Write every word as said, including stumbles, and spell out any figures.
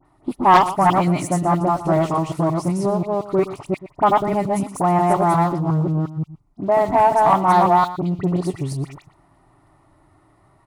He paused for an instant on the threshold, focusing a quick, comprehensive glance around the room, then passed on my walk into the street.